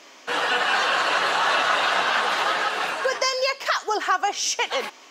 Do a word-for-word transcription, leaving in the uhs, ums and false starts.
But then your cat will have a shitting.